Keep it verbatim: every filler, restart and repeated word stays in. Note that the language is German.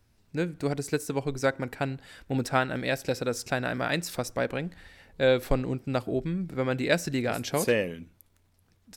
ne, du hattest letzte Woche gesagt, man kann momentan einem Erstklässler das kleine eins mal eins Fass beibringen, äh, von unten nach oben, wenn man die erste Liga das anschaut. Zählen.